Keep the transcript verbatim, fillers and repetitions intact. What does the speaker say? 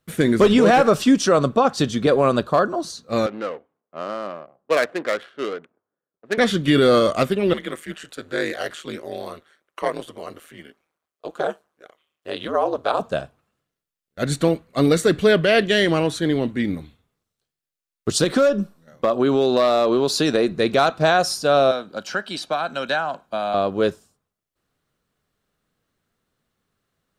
thing is, but you have a future on the Bucs. Did you get one on the Cardinals? Uh, no. Ah, but I think I should. I think I should get a. I think I'm going to get a future today, actually, on Cardinals to go undefeated. Okay. Yeah. Yeah, you're all about that. I just don't. Unless they play a bad game, I don't see anyone beating them. Which they could. But we will uh, we will see. They they got past uh, a tricky spot, no doubt, uh, with